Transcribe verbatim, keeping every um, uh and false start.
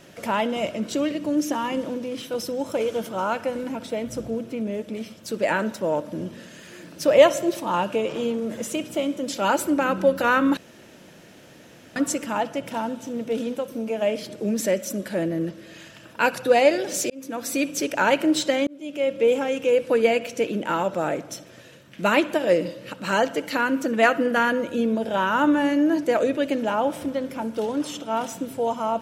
keine Entschuldigung sein und ich versuche, Ihre Fragen, Herr Gschwend, so gut wie möglich zu beantworten. Zur ersten Frage. Im siebzehnten Straßenbauprogramm neunzig Haltekanten behindertengerecht umsetzen können. Aktuell sind noch siebzig eigenständige B H I G-Projekte in Arbeit. Weitere Haltekanten werden dann im Rahmen der übrigen laufenden Kantonsstraßenvorhaben